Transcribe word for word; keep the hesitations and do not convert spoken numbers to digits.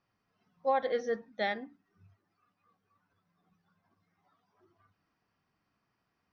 What is it then?